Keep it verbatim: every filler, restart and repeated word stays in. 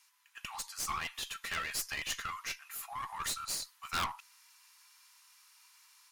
It was designed to carry a stagecoach and four horses without.